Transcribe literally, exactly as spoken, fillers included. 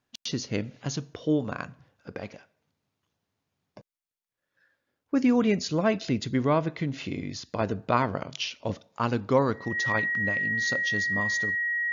punishes him as a poor man, a beggar. Were the audience likely to be rather confused by the barrage of allegorical type names such as Master